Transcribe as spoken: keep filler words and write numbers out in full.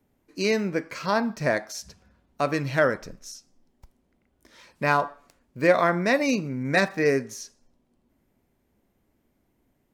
in the context of inheritance. Now, there are many methods